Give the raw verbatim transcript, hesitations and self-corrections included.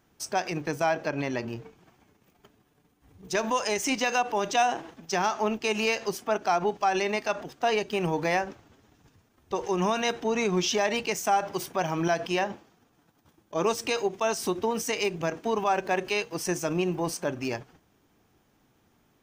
उसका इंतज़ार करने लगी। जब वो ऐसी जगह पहुंचा जहां उनके लिए उस पर काबू पा लेने का पुख्ता यकीन हो गया तो उन्होंने पूरी होशियारी के साथ उस पर हमला किया और उसके ऊपर सुतून से एक भरपूर वार करके उसे ज़मीन बोस कर दिया।